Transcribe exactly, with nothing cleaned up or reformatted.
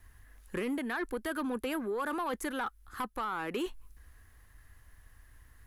ரெண்டு நாள் புத்தக மூட்டைய ஓரமா வச்சிரலாம். அப்பாடி.